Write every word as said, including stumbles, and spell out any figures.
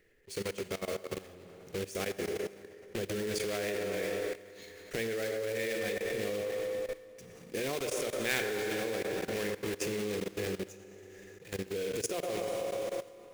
so much about, um, at least I do, am I doing this right, am I praying the right way, am I, you know, and all this stuff matters, you know, like morning routine and, and, and uh, the stuff of